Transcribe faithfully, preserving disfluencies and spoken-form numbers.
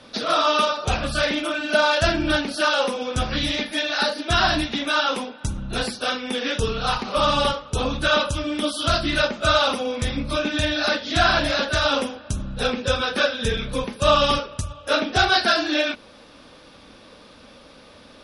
وحسين لا لن ننساه نحيي في الأزمان دماه نستنهض الأحرار وهتاف النصرة لباه من كل الأجيال أتاه دمدمة للكفار دمدمة للكفار